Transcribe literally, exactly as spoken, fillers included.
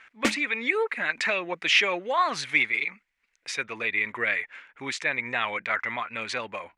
But even you can't tell what the show was, Vivi, said the lady in grey, who was standing now at Doctor Martineau's elbow.